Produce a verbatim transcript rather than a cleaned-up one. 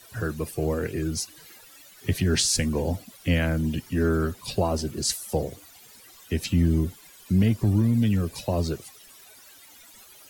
heard before is if you're single and your closet is full, if you make room in your closet